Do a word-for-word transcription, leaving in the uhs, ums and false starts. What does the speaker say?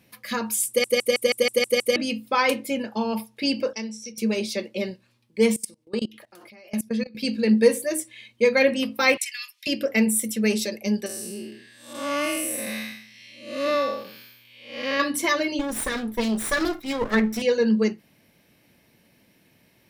Cups, they, they, they, they, they, they be fighting off people and situation in this week, okay? Especially people in business, you're going to be fighting off people and situation in the. I'm telling you something. Some of you are dealing with